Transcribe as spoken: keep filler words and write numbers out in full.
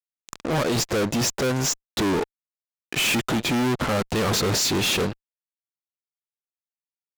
What is the distance to Shikoku Karate Association?